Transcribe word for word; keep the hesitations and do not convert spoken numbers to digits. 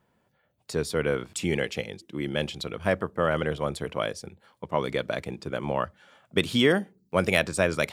to sort of tune our chains. We mentioned sort of hyperparameters once or twice, and we'll probably get back into them more. But here, one thing I had to decide is like,